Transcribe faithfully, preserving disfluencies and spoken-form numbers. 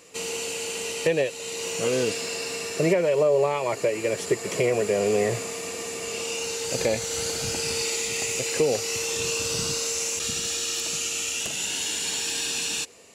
Isn't it? It is. When you got that low light like that, you got to stick the camera down in there. Okay. That's cool.